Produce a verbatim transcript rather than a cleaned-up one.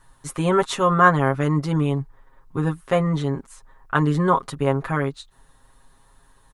is the immature manner of Endymion with a vengeance, and is not to be encouraged.